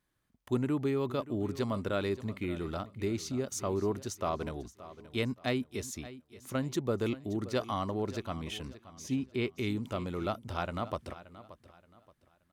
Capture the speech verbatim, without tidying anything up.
പുനരുപയോഗ ഊർജ്ജ മന്ത്രാലയത്തിന് കീഴിലുള്ള ദേശീയ സൗരോർജ്ജ സ്ഥാപനവും എൻഐഎസ്ഇ, ഫ്രഞ്ച് ബദൽ ഊർജ്ജ ആണവോർജ്ജ കമ്മീഷൻ സിഎഎയും തമ്മിലുള്ള ധാരണാപത്രം.